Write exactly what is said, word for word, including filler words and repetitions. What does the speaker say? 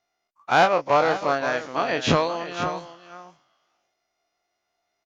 I have a butterfly knife. Am I a cholo, you know?